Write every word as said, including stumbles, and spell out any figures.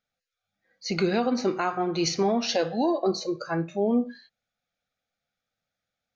Sie gehören zum Arrondissement Cherbourg und zum Kanton